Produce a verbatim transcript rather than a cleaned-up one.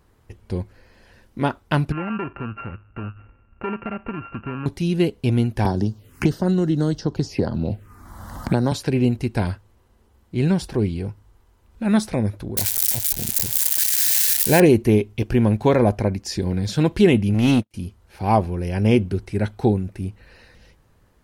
Ma ampliando il concetto, quelle caratteristiche emotive e mentali che fanno di noi ciò che siamo, la nostra identità, il nostro io, la nostra natura, appunto. La rete e prima ancora la tradizione sono piene di miti, favole, aneddoti, racconti